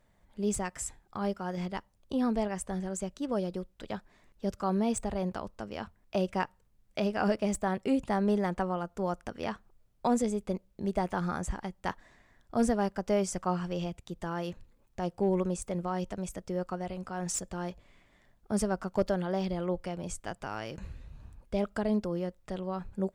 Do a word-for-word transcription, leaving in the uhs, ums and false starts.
lisäksi aikaa tehdä ihan pelkästään sellaisia kivoja juttuja, jotka on meistä rentouttavia, eikä, eikä oikeastaan yhtään millään tavalla tuottavia. On se sitten mitä tahansa, että on se vaikka töissä kahvihetki tai, tai kuulumisten vaihtamista työkaverin kanssa, tai on se vaikka kotona lehden lukemista tai telkkarin tuijottelua, nuk-